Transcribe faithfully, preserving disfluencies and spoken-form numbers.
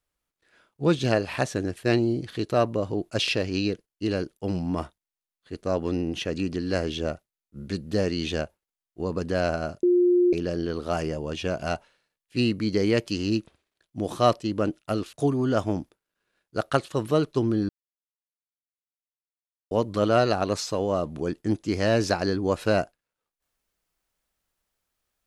وجه الحسن الثاني خطابه الشهير إلى الأمة، خطاب شديد اللهجة بالدارجة وبدا إلى للغاية، وجاء في بدايته مخاطبا القول لهم: لقد فضلتم والضلال على الصواب والانتهاز على الوفاء